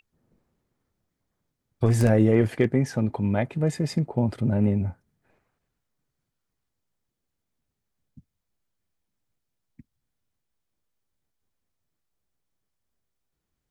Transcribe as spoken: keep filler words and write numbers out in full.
Pois é, e aí eu fiquei pensando, como é que vai ser esse encontro, né, Nina?